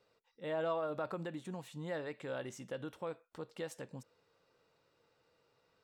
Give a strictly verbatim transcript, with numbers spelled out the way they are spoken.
Et alors, bah, comme d'habitude, on finit avec, euh, allez, si t'as deux trois podcasts à conseiller.